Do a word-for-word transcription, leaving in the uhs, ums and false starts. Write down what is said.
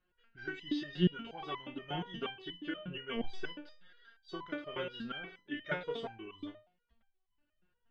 Je suis saisi de trois amendements identiques, numéros sept, cent quatre-vingt-dix-neuf et quatre cent douze.